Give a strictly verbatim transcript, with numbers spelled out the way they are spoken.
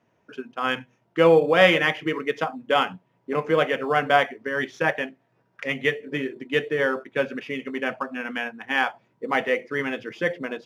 of the time, go away and actually be able to get something done. You don't feel like you have to run back at very second and get the to get there because the machine is going to be done printing in a minute and a half. It might take three minutes or six minutes,